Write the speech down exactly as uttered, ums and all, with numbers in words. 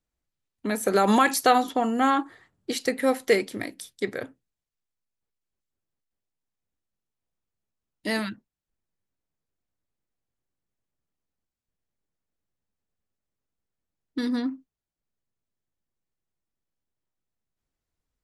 Mesela maçtan sonra işte köfte ekmek gibi. Evet. Hı hı.